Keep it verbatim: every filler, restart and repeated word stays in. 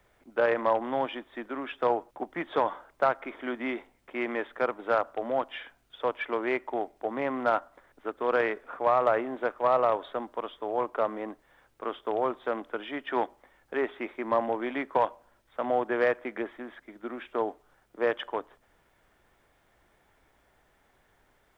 da ima v množici društev kupico takih ljudi, ki jim je skrb za pomoč sočloveku pomembna. Zatorej hvala in zahvala vsem prostovoljkam in prostovoljcem Tržiču. Res jih imamo veliko, samo v devetih gasilskih društev več kot